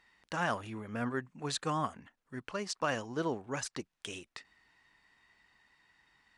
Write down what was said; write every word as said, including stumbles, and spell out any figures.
dial, he remembered, was gone, replaced by a little rustic gate.